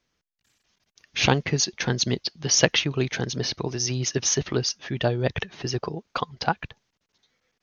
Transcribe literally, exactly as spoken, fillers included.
Chancres transmit the sexually transmissible disease of syphilis through direct physical contact.